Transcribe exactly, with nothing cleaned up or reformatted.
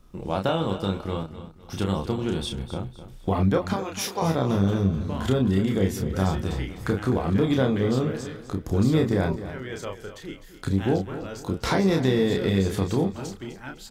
와닿은 어떤 그런 구절은 어떤 구절이었습니까? 완벽함을 추구하라는 그런 얘기가 있습니다. 네. 그, 그 완벽이라는 것은 그 본인에 대한 그리고 그 타인에 대해서도